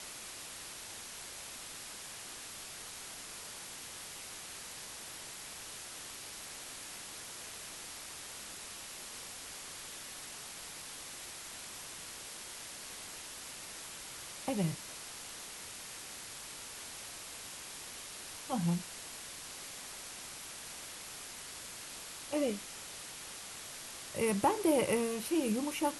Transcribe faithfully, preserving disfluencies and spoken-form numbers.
Evet. Hı hı. Evet. E, ben de e, şey yumuşak